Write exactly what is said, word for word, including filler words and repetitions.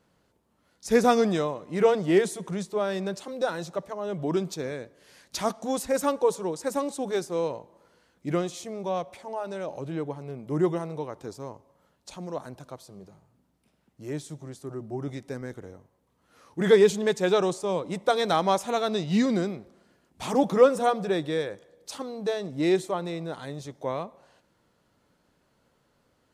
세상은요, 이런 예수 그리스도 안에 있는 참된 안식과 평안을 모른 채 자꾸 세상 것으로, 세상 속에서 이런 쉼과 평안을 얻으려고 하는 노력을 하는 것 같아서 참으로 안타깝습니다. 예수 그리스도를 모르기 때문에 그래요. 우리가 예수님의 제자로서 이 땅에 남아 살아가는 이유는 바로 그런 사람들에게 참된 예수 안에 있는 안식과